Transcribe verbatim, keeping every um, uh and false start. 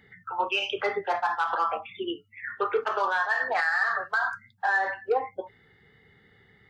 kemudian kita juga tanpa proteksi. Untuk penularannya memang uh, dia